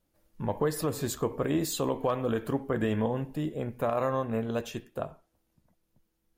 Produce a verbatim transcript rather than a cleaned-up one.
Ma questo lo si scoprì solo quando le truppe dei Monti entrarono nella città.